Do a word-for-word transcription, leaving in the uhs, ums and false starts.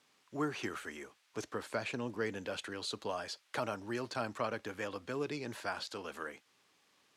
We're here for you with professional-grade industrial supplies. Count on real-time product availability and fast delivery.